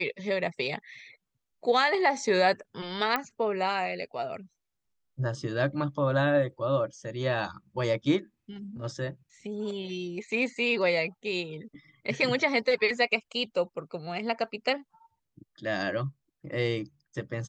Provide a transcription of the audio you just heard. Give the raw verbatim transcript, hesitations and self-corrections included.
ge- geografía. ¿Cuál es la ciudad más poblada del Ecuador? La ciudad más poblada de Ecuador sería Guayaquil, Ujú. no sé. Sí, sí, sí, Guayaquil. Es que mucha gente piensa que es Quito por como es la capital. Claro. Eh, se